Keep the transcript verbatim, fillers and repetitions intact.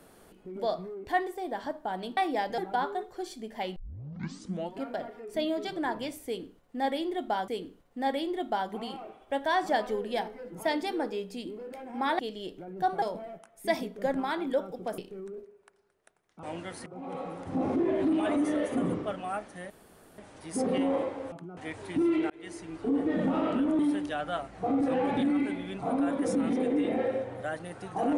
व ठंड से राहत पाने का यादव पाकर खुश दिखाई। इस मौके पर संयोजक नागेश सिंह, नरेंद्र बाग सिंह, नरेंद्र बागड़ी, प्रकाश जाजोड़िया, संजय मजेजी, माला के लिए कंबल सहित गणमान्य लोग उपस्थित। हमारी संस्था जो परमार्थ है, जिसके नागेश सिंह जी से ज्यादा हम लोग यहाँ पे विभिन्न प्रकार के सांस्कृतिक, राजनीतिक